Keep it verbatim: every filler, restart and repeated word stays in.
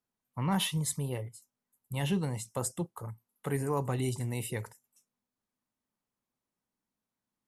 Но наши не смеялись. Неожиданность поступка произвела болезненный эффект.